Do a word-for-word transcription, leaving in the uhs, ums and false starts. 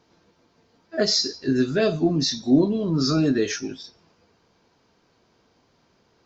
Ass d bab umezgun ur neẓri d acu-t.